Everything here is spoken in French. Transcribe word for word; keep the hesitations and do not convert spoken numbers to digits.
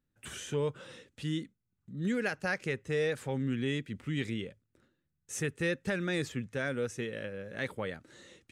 tout ça. Puis mieux l'attaque était formulée, puis plus il riait. C'était tellement insultant, là, c'est euh, incroyable.